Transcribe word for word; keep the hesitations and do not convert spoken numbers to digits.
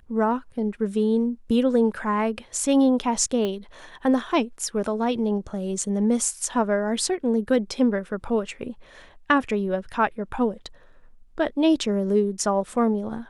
rock and ravine, beetling crag, singing cascade, and the heights where the lightning plays and the mists hover are certainly good timber for poetry, after you have caught your poet. But nature eludes all formula,